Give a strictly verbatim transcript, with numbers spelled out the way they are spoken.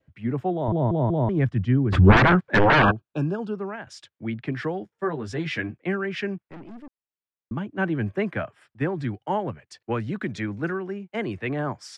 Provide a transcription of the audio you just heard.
Beautiful lawn. All you have to do is water and grow, and they'll do the rest. Weed control, fertilization, aeration, and even might not even think of. They'll do all of it, while you can do literally anything else.